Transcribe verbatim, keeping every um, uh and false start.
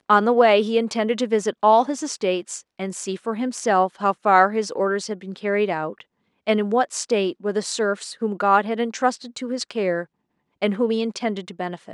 On the way, he intended to visit all his estates and see for himself how far his orders had been carried out, and in what state were the serfs whom God had entrusted to his care and whom he intended to benefit.